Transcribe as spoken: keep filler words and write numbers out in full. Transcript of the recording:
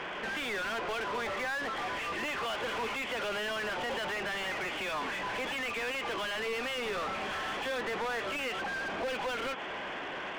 ¿no? El Poder Judicial, lejos de hacer justicia, condenó al inocente a treinta años de prisión. ¿Qué tiene que ver esto con la ley de medios? Yo lo que te puedo decir es cuál fue el rol